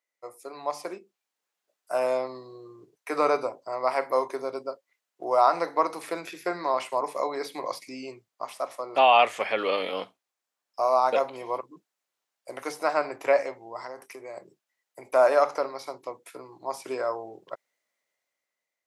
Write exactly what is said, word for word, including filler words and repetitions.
فيلم مصري آمم كده رضا، أنا باحب أوي كده رضا، وعندك برضه فيلم في فيلم مش معروف أوي اسمه الأصليين، ما أعرفش تعرفه والّا لأ؟ آه عارفه حلو أوي آه. آه عجبني برضه، إن قصة إن إحنا بنتراقب وحاجات كده يعني. أنت إيه أكتر مثلًا طب فيلم مصري أو